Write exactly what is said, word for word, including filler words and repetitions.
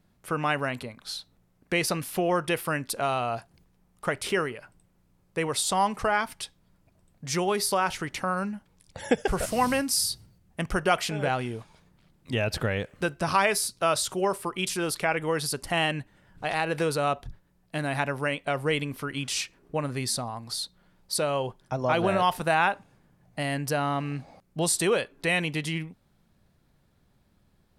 for my rankings based on four different uh, criteria. They were songcraft, joy slash return, performance, and production value. Yeah, that's great. The the highest uh, score for each of those categories is a ten. I added those up, and I had a, ra- a rating for each one of these songs. So I, love I went that. off of that, and um, let's do it. Danny, did you...